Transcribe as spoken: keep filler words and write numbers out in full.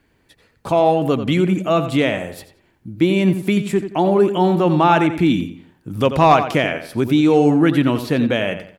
called The Beauty of Jazz, being featured only on the Mighty P, the podcast with the original Sinbad.